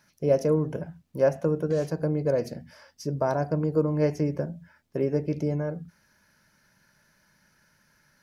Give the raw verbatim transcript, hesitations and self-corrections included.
तर याच्या उलटं जास्त होतं तर याचा कमी करायचं. बारा कमी करून घ्यायचं इथं, तर इथं किती येणार